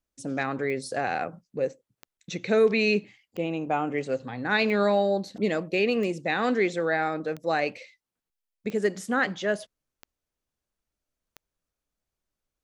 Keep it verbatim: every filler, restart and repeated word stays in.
some boundaries uh, with Jacoby, gaining boundaries with my nine-year-old, you know, gaining these boundaries around of like, because it's not just